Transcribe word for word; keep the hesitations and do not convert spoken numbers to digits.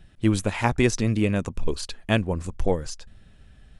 He was the happiest Indian at the post, and one of the poorest.